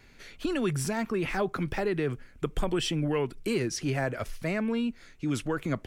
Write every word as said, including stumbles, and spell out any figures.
He knew exactly how competitive the publishing world is. He had a family. He was working a